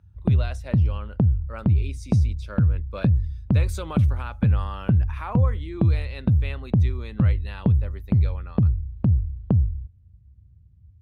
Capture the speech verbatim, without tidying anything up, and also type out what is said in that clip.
We last had you on around the A C C tournament, but thanks so much for hopping on. How are you and the family doing right now with everything going on?